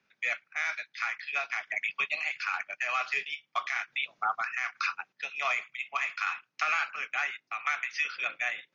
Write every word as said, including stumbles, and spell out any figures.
แบบห้าแต่ขายเครื่องขายอย่างนี้เพิ่นยังให้ขายแต่ว่าชื่อนี้ประกาศนี้ออกมาว่าห้ามขายเครื่องย่อยไม่ว่าให้ขายตลาดเปิดได้สามารถไปซื้อเครื่องได้